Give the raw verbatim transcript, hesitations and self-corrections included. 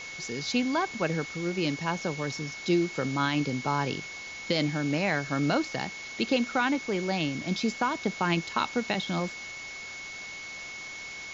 She loved what her Peruvian Paso horses do for mind and body. Then her mare, Hermosa, became chronically lame, and she sought to find top professionals